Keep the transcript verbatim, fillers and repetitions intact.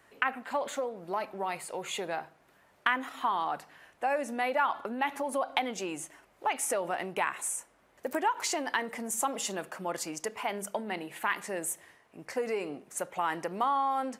agricultural like rice or sugar, and hard, those made up of metals or energies like silver and gas. The production and consumption of commodities depends on many factors, including supply and demand,